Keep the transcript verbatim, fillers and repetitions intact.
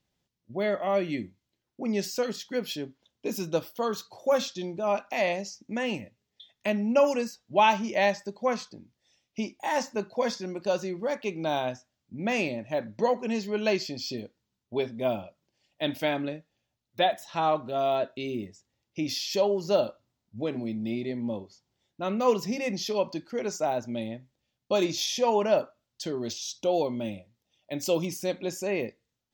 Where are you? When you search scripture, this is the first question God asked man. And notice why he asked the question. He asked the question because he recognized man had broken his relationship with God. And family, that's how God is. He shows up when we need him most. Now notice he didn't show up to criticize man, but he showed up to restore man. And so he simply said,